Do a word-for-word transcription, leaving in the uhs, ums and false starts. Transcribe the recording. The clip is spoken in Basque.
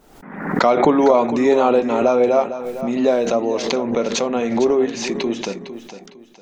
Kalkulu handienaren arabera, mila eta bostehun pertsona inguru hil zituzten.